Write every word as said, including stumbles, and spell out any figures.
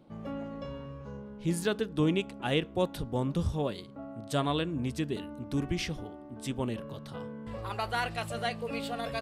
হিজরাতের দৈনিক আয়ের পথ বন্ধ হওয়ায় জানালেন নিজেদের দুর্বিষহ জীবনের কথা। আমরা যার কাছে যাই কমিশনার